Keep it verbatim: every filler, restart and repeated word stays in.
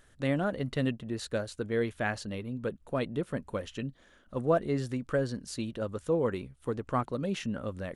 They are not intended to discuss the very fascinating but quite different question of what is the present seat of authority for the proclamation of that